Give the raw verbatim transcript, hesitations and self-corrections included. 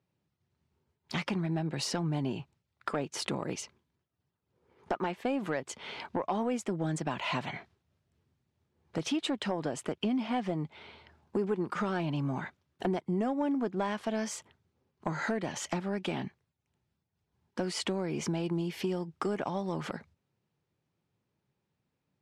I can remember so many great stories. But my favorites were always the ones about heaven. The teacher told us that in heaven, we wouldn't cry anymore, and that no one would laugh at us or hurt us ever again. Those stories made me feel good all over.